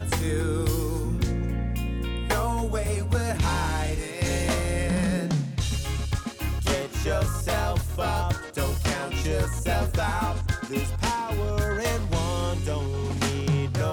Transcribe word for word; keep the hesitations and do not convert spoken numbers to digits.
To no way we're hiding. Get yourself up, don't count yourself out. There's power in one, don't